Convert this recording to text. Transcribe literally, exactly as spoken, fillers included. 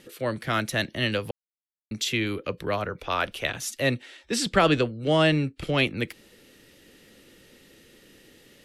form content and it evolved into a broader podcast. And this is probably the one point in the